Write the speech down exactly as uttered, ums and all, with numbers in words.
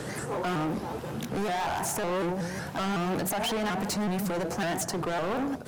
Um, yeah, so um, it's actually an opportunity for the plants to grow